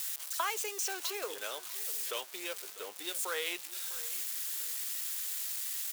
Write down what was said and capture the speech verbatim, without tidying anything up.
I think so too. You know, don't be don't be afraid.